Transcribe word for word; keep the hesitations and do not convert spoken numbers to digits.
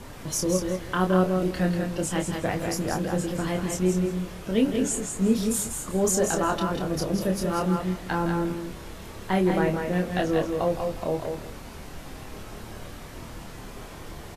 Ach so, aber wir können das halt nicht beeinflussen, wie andere sich verhalten. Deswegen bringt es nichts, große Erwartungen an unser Umfeld zu haben. Ähm, allgemein, ne? Also auch, auch, auch